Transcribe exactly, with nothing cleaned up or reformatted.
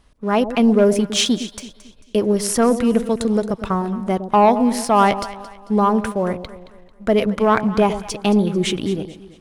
ripe and rosy cheeked. It was so beautiful to look upon that all who saw it longed for it, but it brought death to any who should eat it.